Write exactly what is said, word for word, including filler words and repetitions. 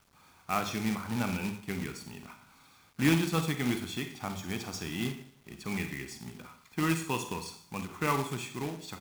아쉬움이 많이 남는 경기였습니다. 류현진 선수의 경기 소식 잠시 후에 자세히 정리해드리겠습니다. 토요일 스포츠 플러스 먼저 프로야구 소식으로 시작합니다.